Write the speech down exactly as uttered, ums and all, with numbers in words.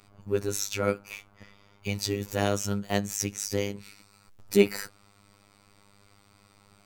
with a stroke in two thousand sixteen. Dick